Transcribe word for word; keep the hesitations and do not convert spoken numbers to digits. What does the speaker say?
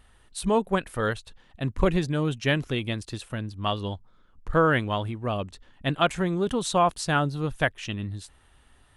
Smoke went first and put his nose gently against his friend's muzzle, purring while he rubbed and uttering little soft sounds of affection in his